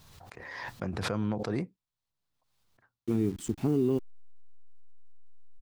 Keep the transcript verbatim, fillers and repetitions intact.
فانت فاهم النقطه دي؟ طيب سبحان الله.